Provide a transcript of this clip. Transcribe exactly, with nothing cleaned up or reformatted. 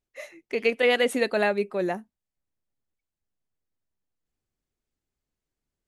Que, que estoy agradecido con la avícola.